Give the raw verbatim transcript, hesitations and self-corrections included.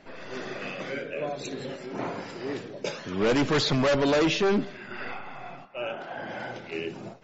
Ready for some revelation?